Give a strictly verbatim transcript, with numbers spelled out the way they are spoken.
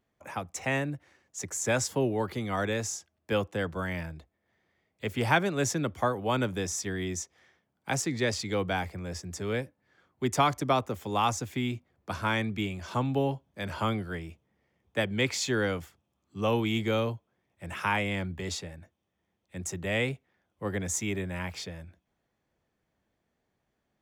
how ten successful working artists built their brand. If you haven't listened to part one of this series, I suggest you go back and listen to it. We talked about the philosophy behind being humble and hungry, that mixture of low ego and high ambition. And today, we're going to see it in action.